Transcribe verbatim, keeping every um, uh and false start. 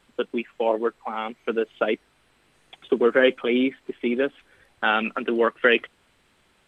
that we forward plan for this site. So we're very pleased to see this um, and to work very